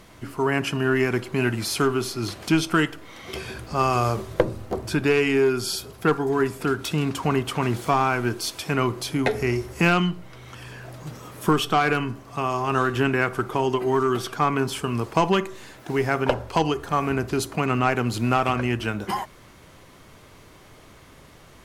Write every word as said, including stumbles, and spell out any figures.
For Rancho Murieta Community Services District, uh, today is February thirteenth, twenty twenty-five. It's ten oh two a m First item uh, on our agenda after call to order is comments from the public. Do we have any public comment at this point on items not on the agenda?